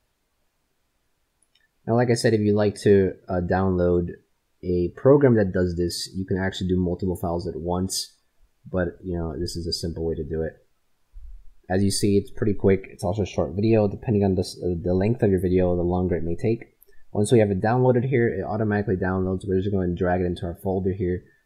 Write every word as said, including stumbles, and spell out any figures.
Now, like I said, if you like to uh, download a program that does this, you can actually do multiple files at once. But, you know, this is a simple way to do it. As you see, it's pretty quick. It's also a short video. Depending on this, uh, the length of your video, the longer it may take. Once we have it downloaded here, it automatically downloads. We're just going to drag it into our folder here.